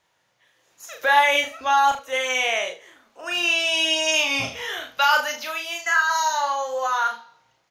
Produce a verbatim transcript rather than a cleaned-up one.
Space Mountain! Whee! Bowser Junior now!